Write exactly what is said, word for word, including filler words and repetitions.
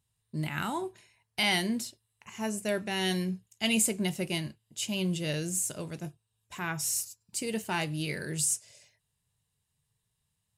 now? And has there been any significant changes over the past two to five years